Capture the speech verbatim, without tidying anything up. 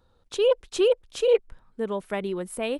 "Cheep, cheep, cheep," little Freddie would say,